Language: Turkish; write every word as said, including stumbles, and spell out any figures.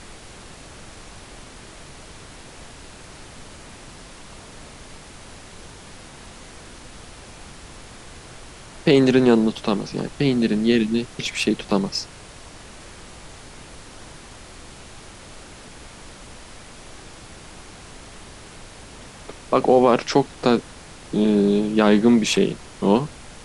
Peynirin yanını tutamaz yani. Peynirin yerini hiçbir şey tutamaz. Bak o var. Çok da e, yaygın bir şey o.